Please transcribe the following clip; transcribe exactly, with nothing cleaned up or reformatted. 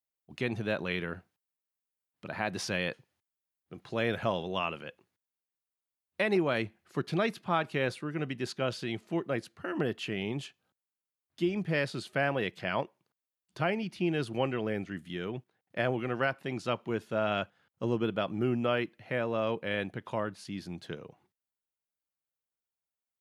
We'll get into that later. But I had to say it. Been playing a hell of a lot of it. Anyway, for tonight's podcast, we're going to be discussing Fortnite's permanent change, Game Pass's family account, Tiny Tina's Wonderlands review, and we're going to wrap things up with uh, a little bit about Moon Knight, Halo, and Picard Season two.